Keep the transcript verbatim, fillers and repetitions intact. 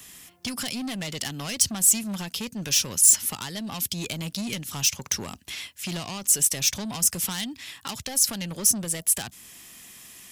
Die Ukraine meldet erneut massiven Raketenbeschuss, vor allem auf die Energieinfrastruktur. Vielerorts ist der Strom ausgefallen, auch das von den Russen besetzte